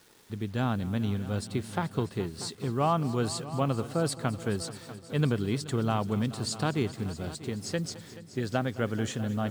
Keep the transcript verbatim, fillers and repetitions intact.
to be done in many university faculties. Iran was one of the first countries in the Middle East to allow women to study at university, and since the Islamic Revolution in